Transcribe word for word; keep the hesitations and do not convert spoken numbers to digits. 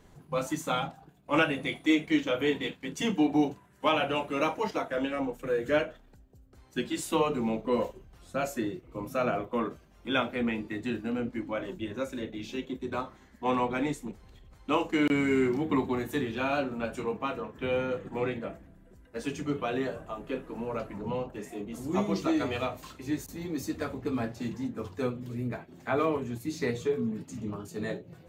Voici ça. On a détecté que j'avais des petits bobos. Voilà, donc rapproche la caméra, mon frère. Regarde ce qui sort de mon corps. Ça, c'est comme ça l'alcool. Il est en train d'interdire, je ne même plus boire les bières. Ça, c'est les déchets qui étaient dans mon organisme. Donc, euh, vous que le connaissez déjà, le naturopathe, docteur Moringa. Est-ce que tu peux parler en quelques mots rapidement de tes services? Oui, approche la caméra. Je suis M. Takouke Mathieu, dit docteur Moringa. Alors, je suis chercheur multidimensionnel.